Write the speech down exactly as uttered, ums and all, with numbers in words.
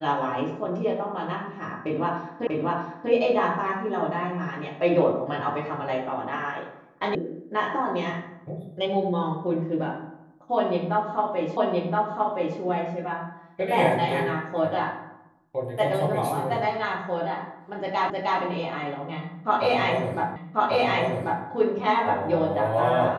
หลาย ๆ คนที่จะต้องมานั่งถามเป็นว่า เฮ้ย ไอ้ ดาต้า ที่เราได้มาเนี่ย ประโยชน์ของมันเอาไปทำอะไรต่อได้ อันนี้ ณ ตอนเนี้ย ในมุมมองคุณคือแบบคนยังต้องเข้าไป คนยังต้องเข้าไปช่วยใช่เปล่า? ก็นแี่ไง ต่ในก็ อนาคตอะ แตคนยัง่กำลต้อังเข้าจะบอกว่า ไปช่วย แต่ในอนาคตอะ มันจะกลาย จะกลายเป็นเอไอแล้วไง เพราะเอไอ ส แบบ เพราะเอไอ ส แบบคุณแค่แบบโยน ดาต้า